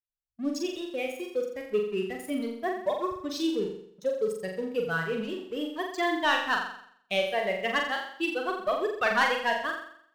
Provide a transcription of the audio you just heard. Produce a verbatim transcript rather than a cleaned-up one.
मुझे एक ऐसे पुस्तक विक्रेता से मिलकर बहुत खुशी हुई जो पुस्तकों के बारे में बेहद जानकार था। ऐसा लग रहा था कि वह बहुत पढ़ा लिखा था।